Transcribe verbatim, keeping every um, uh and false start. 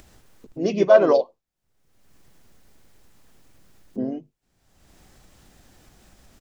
نيجي بقى للعمر.